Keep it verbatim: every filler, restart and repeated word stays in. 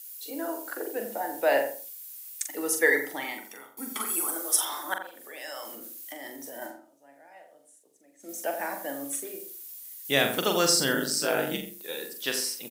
you know, could have been fun, but it was very planned. We put you in the most haunted room, and uh, I was like, all right, let's let's make some stuff happen. Let's see. Yeah, for the listeners, uh, you uh, just in